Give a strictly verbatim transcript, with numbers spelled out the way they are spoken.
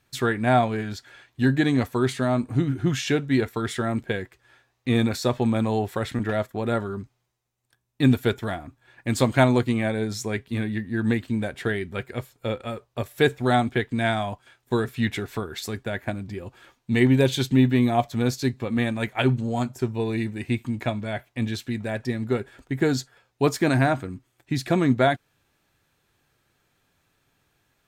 right now is you're getting a first round who who should be a first round pick in a supplemental freshman draft, whatever, in the fifth round. And so I'm kind of looking at it as like, you know, you're, you're making that trade, like a, a, a fifth round pick now for a future first, like that kind of deal. Maybe that's just me being optimistic, but man, like I want to believe that he can come back and just be that damn good, because what's going to happen? He's coming back